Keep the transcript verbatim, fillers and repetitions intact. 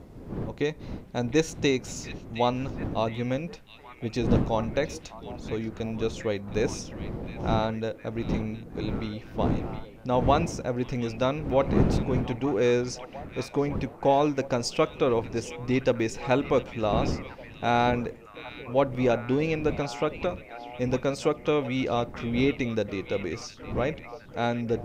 okay, and this takes one argument, which is the context. So you can just write this and everything will be fine. Now once everything is done, what it's going to do is it's going to call the constructor of this database helper class. And what we are doing in the constructor, in the constructor we are creating the database, right? And the